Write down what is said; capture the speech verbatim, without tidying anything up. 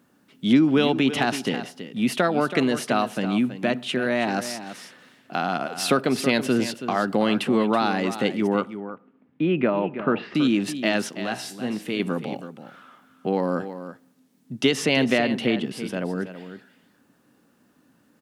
You will, you be, will tested. be tested. You start you working start this stuff, and you and bet your ass, ass uh, uh, circumstances, circumstances are going, are to, going arise to arise that your, that your ego, ego perceives, perceives as less than favorable, favorable or, or disadvantageous. disadvantageous. Is that a word? Is that a word?